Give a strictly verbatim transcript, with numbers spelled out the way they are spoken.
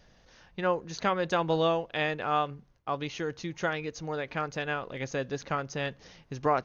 you know, just comment down below, and um, I'll be sure to try and get some more of that content out. Like I said, this content is brought